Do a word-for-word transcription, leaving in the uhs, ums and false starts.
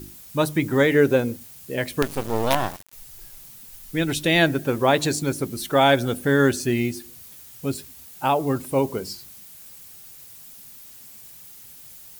must be greater than the experts of the law. We understand that the righteousness of the scribes and the Pharisees was outward focus.